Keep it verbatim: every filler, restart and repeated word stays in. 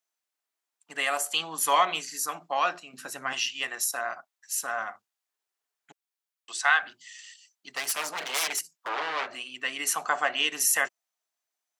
E daí elas têm os homens, eles não podem fazer magia nessa... nessa sabe? E daí são as mulheres que podem, e daí eles são cavalheiros e certo